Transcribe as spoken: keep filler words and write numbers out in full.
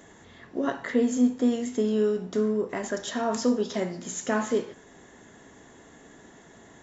What crazy things did you do as a child so we can discuss it